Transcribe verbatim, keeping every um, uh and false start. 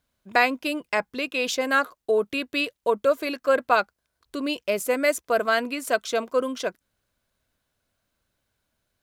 Banking ऍप्लिकेशनाक OTP autofill करपाक तुमी SMS परवानगी सक्षम करूंक शकता.